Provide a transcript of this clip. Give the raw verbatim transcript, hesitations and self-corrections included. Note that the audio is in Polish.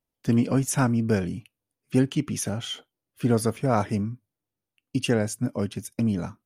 Tymi ojcami byli wielki pisarz, filozof Joachim i cielesny ojciec Emila.